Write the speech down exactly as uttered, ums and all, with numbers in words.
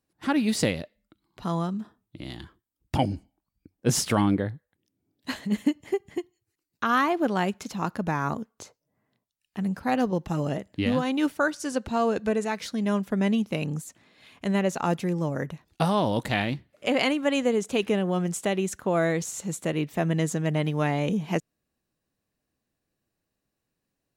How do you say it? Poem. Yeah. Poem. It's stronger. I would like to talk about an incredible poet yeah. who I knew first as a poet, but is actually known for many things, and that is Audre Lorde. Oh, okay. If anybody that has taken a women's studies course, has studied feminism in any way, has